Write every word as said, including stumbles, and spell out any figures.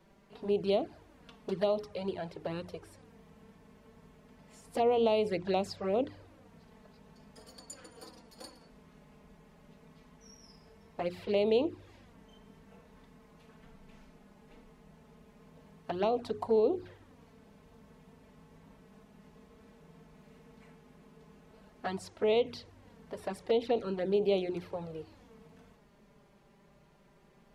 media without any antibiotics. Sterilize a glass rod by flaming. Allow to cool. And spread the suspension on the media uniformly.